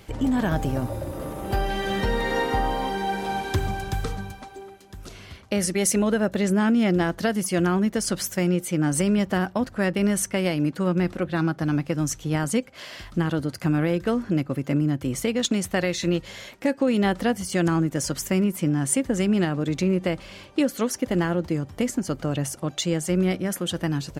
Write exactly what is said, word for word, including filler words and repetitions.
In radio. Ес Би Ес им одава признание на традиционалните собственици на земјата, од која денеска ја емитуваме програмата на македонски јазик, народот Камерегл, неговите минати и сегашни старешини, како и на традиционалните собственици на сите земји на абориджините и островските народи од Теснецот Торес, од чија земја ја слушате нашата